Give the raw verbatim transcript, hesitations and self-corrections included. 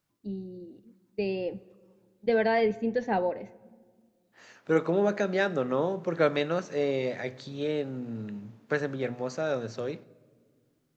y de, de verdad de distintos sabores. Pero cómo va cambiando, ¿no? Porque al menos eh, aquí en, pues en Villahermosa, de donde soy,